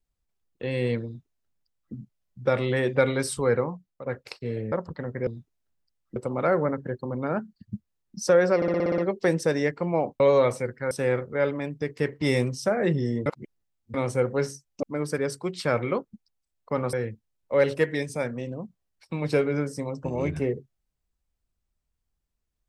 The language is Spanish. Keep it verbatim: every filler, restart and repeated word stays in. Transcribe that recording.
eh, darle, darle suero para que, claro, porque no quería tomar agua, no quería comer nada. ¿Sabes algo? Algo pensaría como todo acerca de ser realmente qué piensa y conocer, pues me gustaría escucharlo, conocer, o él qué piensa de mí, ¿no? Muchas veces decimos como, uy, Sí, que